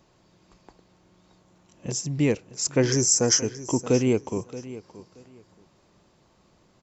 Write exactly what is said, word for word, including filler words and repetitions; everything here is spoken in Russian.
сбер скажи саше кукареку